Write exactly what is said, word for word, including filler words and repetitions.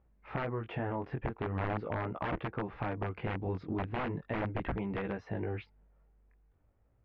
Fiber channel typically runs on optical fiber cables within and between data centers.